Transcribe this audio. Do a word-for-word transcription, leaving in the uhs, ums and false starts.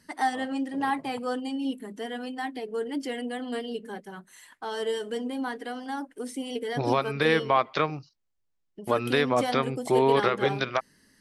रविंद्रनाथ टैगोर ने नहीं लिखा था, रविंद्रनाथ टैगोर ने जनगण मन लिखा था। और वंदे मातरम ना उसी ने लिखा था, वंदे बंकिम मातरम, वंदे बंकिम चंद्र मातरम कुछ को करके नाम था। रविंद्रनाथ